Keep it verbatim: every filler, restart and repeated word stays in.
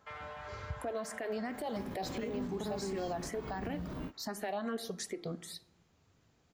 Quan els candidats electes tinguin possessió del seu càrrec, cessaran els substituts.